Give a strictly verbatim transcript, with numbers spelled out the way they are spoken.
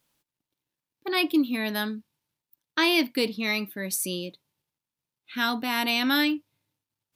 But I can hear them. I have good hearing for a seed. How bad am I?